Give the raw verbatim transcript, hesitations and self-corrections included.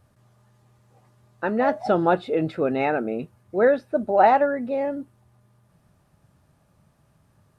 I'm not so much into anatomy. Where's the bladder again?